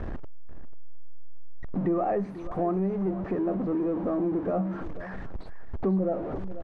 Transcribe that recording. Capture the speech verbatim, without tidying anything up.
Device phone में ही खेलना पसंद करता हूँ बेटा। तुम